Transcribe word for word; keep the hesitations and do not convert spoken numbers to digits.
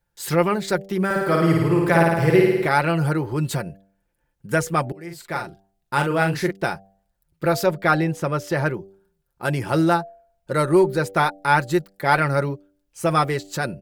श्रवण शक्तिमा कमी हुनुका धेरै कारणहरू हुन्छन्, जसमा बुढेसकाल, आनुवांशिकता, प्रसवकालीन समस्याहरू अनि हल्ला र रोग जस्ता आर्जित कारणहरू समावेश छन्।